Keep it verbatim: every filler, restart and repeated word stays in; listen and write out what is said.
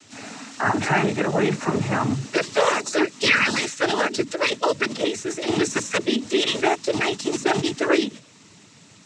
I'm trying to get away from him. The facts are generally similar to three open cases in Mississippi dating back to nineteen seventy-three.